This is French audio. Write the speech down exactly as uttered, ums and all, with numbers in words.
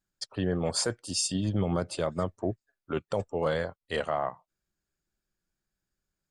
Exprimer mon scepticisme en matière d'impôts, le temporaire est rare.